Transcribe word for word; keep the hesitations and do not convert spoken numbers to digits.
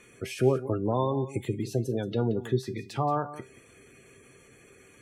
or short or long. It could be something I've done with acoustic guitar.